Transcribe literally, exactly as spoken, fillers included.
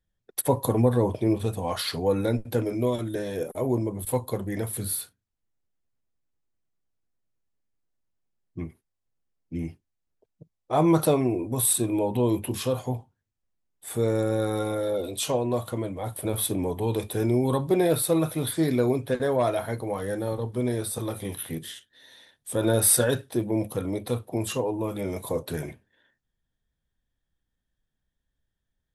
تفكر مرة واتنين وتلاتة وعشرة، ولا انت من النوع اللي اول ما بيفكر بينفذ؟ مم. مم. عامة، بص الموضوع يطول شرحه، فإن شاء الله أكمل معاك في نفس الموضوع ده تاني، وربنا ييسر لك الخير. لو أنت ناوي على حاجة معينة ربنا ييسر لك الخير. فأنا سعدت بمكالمتك، وإن شاء الله لنا لقاء تاني.